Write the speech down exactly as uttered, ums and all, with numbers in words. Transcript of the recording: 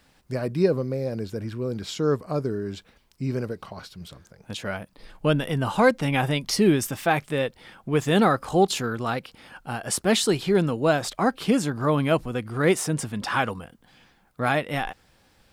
The idea of a man is that he's willing to serve others even if it costs him something. That's right. Well, and the, and the hard thing, I think, too, is the fact that within our culture, like uh, especially here in the West, our kids are growing up with a great sense of entitlement, right? Yeah.